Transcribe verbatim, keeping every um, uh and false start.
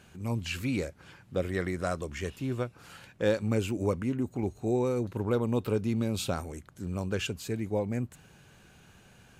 não desvia da realidade objetiva, mas o Abílio colocou o problema noutra dimensão e que não deixa de ser igualmente